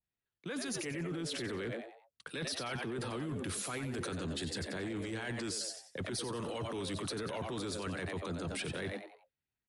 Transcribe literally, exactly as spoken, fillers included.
Let's just get into this straight away. Let's start with how you define the consumption sector. We had this episode on autos. You could say that autos is one type of consumption, right?